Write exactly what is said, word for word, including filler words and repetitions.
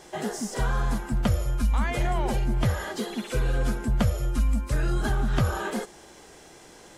I know.